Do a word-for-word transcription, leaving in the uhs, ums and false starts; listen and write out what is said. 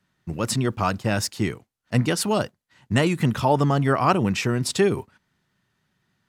what's in your podcast queue. And guess what? Now you can call them on your auto insurance too.